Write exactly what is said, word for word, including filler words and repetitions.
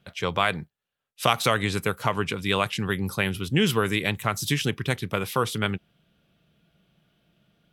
Joe Biden. Fox argues that their coverage of the election rigging claims was newsworthy and constitutionally protected by the First Amendment.